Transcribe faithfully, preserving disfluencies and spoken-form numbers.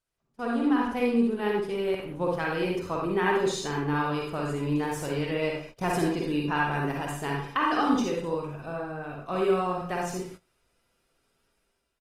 تا یه مقطعی میدونن که وکلای انتخابی نداشتن، نه آقای کاظمی نه سایر کسانی که توی پرونده هستن. الان چطور؟ آیا دست